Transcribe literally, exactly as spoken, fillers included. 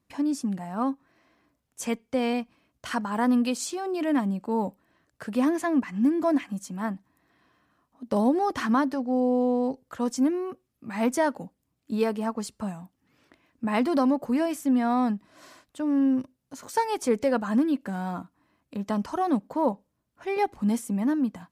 편이신가요? 제때 다 말하는 게 쉬운 일은 아니고 그게 항상 맞는 건 아니지만 너무 담아두고 그러지는 말자고 이야기하고 싶어요. 말도 너무 고여있으면 좀 속상해질 때가 많으니까 일단 털어놓고 흘려보냈으면 합니다.